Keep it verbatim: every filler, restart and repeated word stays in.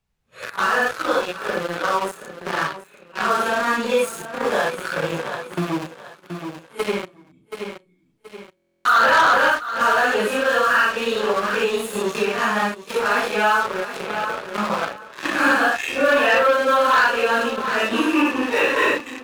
把它特别特别的高层啊，然后将它捏死不了就可以了。嗯嗯，对对对。好的好的好的，有机会的话可以，我们可以一起去看看你去滑雪啊，或者雪啊，很好玩。如果你来多伦多的话，可以帮你拍。